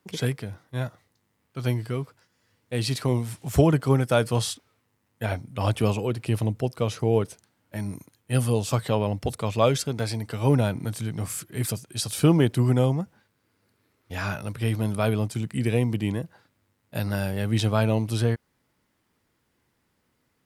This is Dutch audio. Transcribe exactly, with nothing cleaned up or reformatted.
Zeker, ja. Dat denk ik ook. Ja, je ziet gewoon, voor de coronatijd was... Ja, dan had je wel eens ooit een keer van een podcast gehoord. En heel veel zag je al wel een podcast luisteren. Daar is in de corona natuurlijk nog... Heeft dat, is dat veel meer toegenomen. Ja, en op een gegeven moment... Wij willen natuurlijk iedereen bedienen. En uh, ja, wie zijn wij dan om te zeggen...